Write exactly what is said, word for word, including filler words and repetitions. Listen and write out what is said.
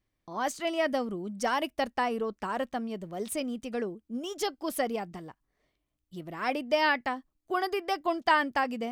ಆಸ್ಟ್ರೇಲಿಯಾದವ್ರು ಜಾರಿಗ್ ತರ್ತಾ ಇರೋ ತಾರತಮ್ಯದ್ ವಲ್ಸೆ ನೀತಿಗಳು ನಿಜಕ್ಕೂ ಸರಿಯಾದ್ದಲ್ಲ. ಇವ್ರಾಡಿದ್ದೇ ಆಟ, ಕುಣ್ದಿದ್ದೇ ಕುಣ್ತ ಅಂತಾಗಿದೆ.